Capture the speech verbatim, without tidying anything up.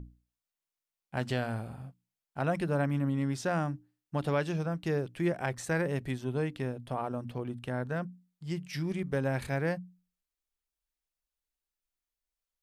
عجب. الان که دارم اینو می‌نویسم متوجه شدم که توی اکثر اپیزودایی که تا الان تولید کردم یه جوری بالاخره